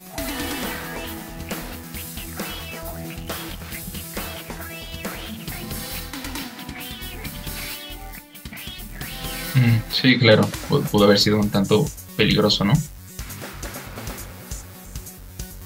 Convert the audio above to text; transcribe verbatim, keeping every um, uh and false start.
Mm, sí, claro, pu- pudo haber sido un tanto peligroso, ¿no?